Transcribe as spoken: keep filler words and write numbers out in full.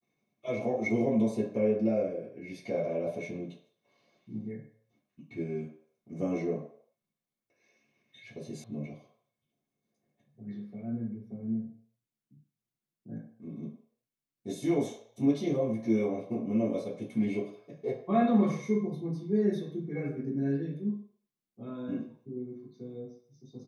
Ah, je, ren- je rentre dans cette période-là euh, jusqu'à la Fashion Week. Ok. Donc, euh, vingt juin. Je sais pas si c'est dans le genre. Ouais, je vais faire la même, je vais faire la même. Ouais. Mm, mm. Et sûr, on se motive, hein, vu que on- maintenant on va s'appeler tous les jours. Ouais, non, moi je suis chaud pour se motiver, surtout que là je vais déménager et tout. Euh, il Mm. faut que, faut que ça, ça, ça se fasse